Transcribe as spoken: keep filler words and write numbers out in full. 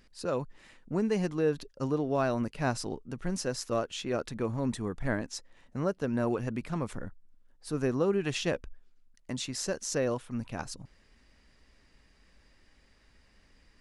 So, when they had lived a little while in the castle, the princess thought she ought to go home to her parents, and let them know what had become of her. So they loaded a ship, and she set sail from the castle.